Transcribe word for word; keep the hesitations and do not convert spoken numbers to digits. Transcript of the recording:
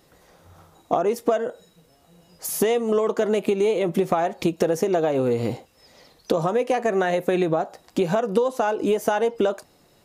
और इस पर सेम लोड करने के लिए एम्पलीफायर ठीक तरह से लगाए हुए हैं। तो हमें क्या करना है, पहली बात कि हर दो साल ये सारे प्लग